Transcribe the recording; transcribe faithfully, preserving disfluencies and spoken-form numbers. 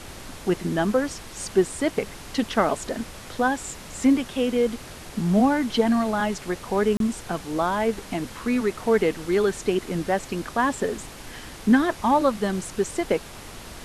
with numbers specific to Charleston, plus syndicated, more generalized recordings of live and pre-recorded real estate investing classes, not all of them specific